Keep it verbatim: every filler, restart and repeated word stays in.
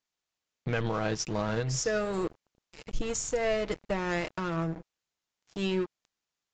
memorized line? So he said that um, he